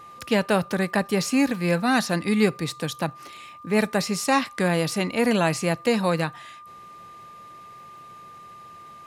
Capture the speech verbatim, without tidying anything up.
Tutkijatohtori Katja Sirviö Vaasan yliopistosta vertasi sähköä ja sen erilaisia tehoja